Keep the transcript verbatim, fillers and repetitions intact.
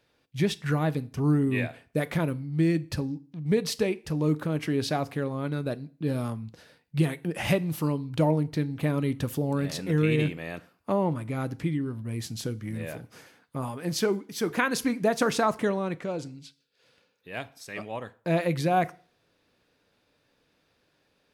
just driving through yeah. that kind of mid to mid state to low country of South Carolina, that um, yeah, heading from Darlington County to Florence man, area. The P D, man. Oh my God, the P D River Basin, so beautiful. Yeah. Um, and so, so kind of speak. That's our South Carolina cousins. Yeah, same water. Uh, exactly.